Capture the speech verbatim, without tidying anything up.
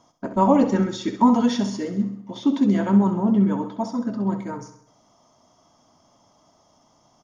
La parole est à Monsieur André Chassaigne, pour soutenir l'amendement numéro trois cent quatre-vingt-quinze.